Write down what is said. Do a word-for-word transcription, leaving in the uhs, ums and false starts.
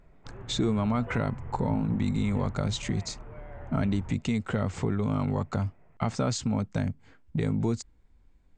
So mama crab come begin waka straight, and the pikin crab follow am waka. After small time, dem both